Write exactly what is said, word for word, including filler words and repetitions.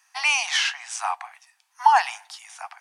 Лейшие заповеди, маленькие заповеди.